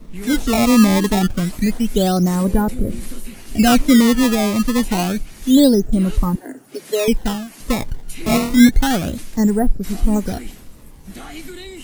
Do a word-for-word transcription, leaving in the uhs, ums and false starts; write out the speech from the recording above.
This letter married upon Missus Gale, now adopted, and as she made her way into the house, Lily came upon her, with very silent steps, walked in the parlor, and arrested her progress.